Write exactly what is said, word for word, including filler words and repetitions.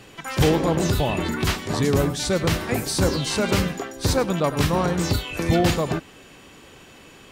four double five, zero seven eight seven seven, seven nine nine, four double